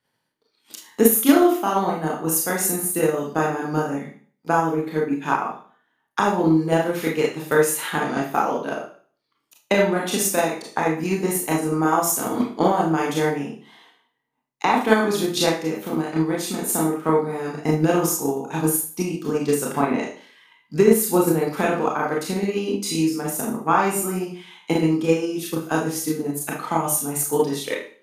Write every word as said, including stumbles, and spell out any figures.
The skill of following up was first instilled by my mother, Valerie Kirby Powell. I will never forget the first time I followed up. In retrospect, I view this as a milestone on my journey. After I was rejected from an enrichment summer program in middle school, I was deeply disappointed. This was an incredible opportunity to use my summer wisely and engage with other students across my school district.